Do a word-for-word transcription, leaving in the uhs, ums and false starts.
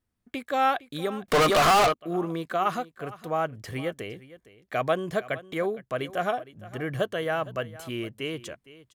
कट्टिका इयं पुरतः ऊर्मिकाः कृत्वा ध्रियते, कबन्धकट्यौ परितः दृढतया बध्येते च।